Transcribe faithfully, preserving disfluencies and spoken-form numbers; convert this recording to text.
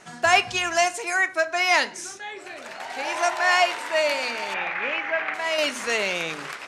Thank you. Let's hear it for Vince. He's amazing. He's amazing. He's amazing.